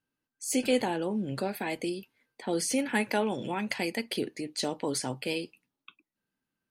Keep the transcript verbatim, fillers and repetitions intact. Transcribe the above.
司機大佬唔該快啲，頭先喺九龍灣啟德橋跌左部手機